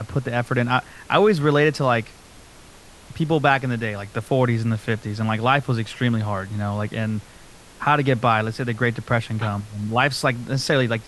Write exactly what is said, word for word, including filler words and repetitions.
put the effort in. I, I always relate it to like people back in the day, like the forties and the fifties, and like life was extremely hard, you know, like, and how to get by. Let's say the Great Depression come. And life's like necessarily like